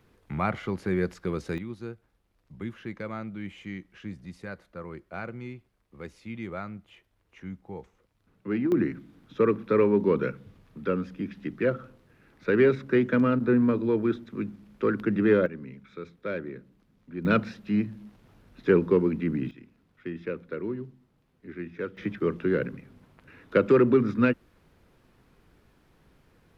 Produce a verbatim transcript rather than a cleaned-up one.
Маршал Советского Союза, бывший командующий шестьдесят второй армией Василий Иванович Чуйков. В июле сорок второго года в Донских степях советское командование могло выставить только две армии в составе двенадцати стрелковых дивизий, шестьдесят вторую и шестьдесят четвёртую армию, которые были знать